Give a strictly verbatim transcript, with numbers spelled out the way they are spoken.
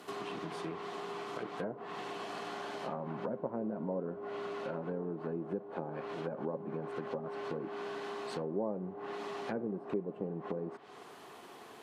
as you can see right there. Um, right behind that motor, uh, there was a zip tie that rubbed against the glass plate. So one, having this cable chain in place